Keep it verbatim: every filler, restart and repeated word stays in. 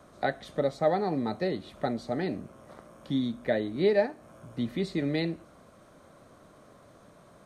expressaven el mateix pensament. Qui caiguera difícilment